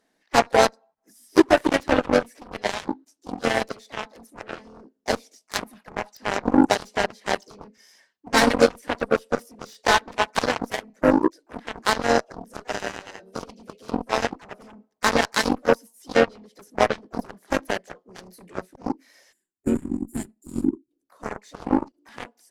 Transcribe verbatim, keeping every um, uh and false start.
habe dort super viele tolle Mädels kennengelernt, die mir den Start ins Modeln echt einfach gemacht haben, weil ich dadurch halt eben meine Mädels hatte, wo ich wusste, wir starten gerade alle am selben Punkt und haben alle unsere Wege, die wir gehen wollen, aber wir haben alle ein großes Ziel, nämlich das Modeln unseren Vollzeitjob nehmen zu dürfen. Coaching hat